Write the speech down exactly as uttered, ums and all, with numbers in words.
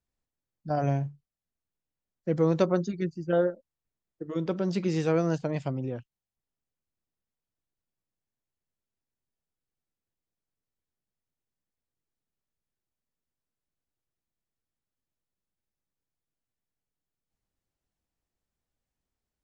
Dale. Le pregunto a Panchi que si sabe, le pregunto a Panchi que si sabe dónde está mi familia.